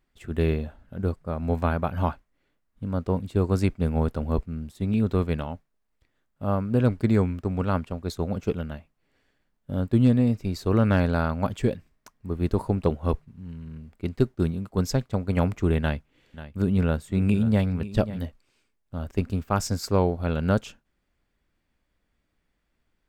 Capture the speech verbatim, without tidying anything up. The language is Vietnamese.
Chủ đề đã được ờ, một vài bạn hỏi, nhưng mà tôi cũng chưa có dịp để ngồi tổng hợp suy nghĩ của tôi về nó. Ờ, đây là một cái điều tôi muốn làm trong cái số ngoại truyện lần này. Ờ, tuy nhiên ấy, thì số lần này là ngoại truyện, bởi vì tôi không tổng hợp ừm, kiến thức từ những cuốn sách trong cái nhóm chủ đề này. Ví dụ như là suy nghĩ nhanh và chậm này, uh, Thinking Fast and Slow hay là Nudge.